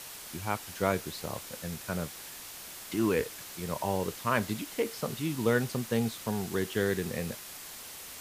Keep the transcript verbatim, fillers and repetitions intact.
You have to drive yourself and kind of do it, you know, all the time. Did you take some did you learn some things from Richard and and